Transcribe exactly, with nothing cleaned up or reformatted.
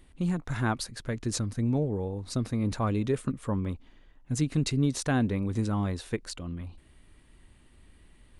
He had perhaps expected something more or something entirely different from me, as he continued standing with his eyes fixed on me.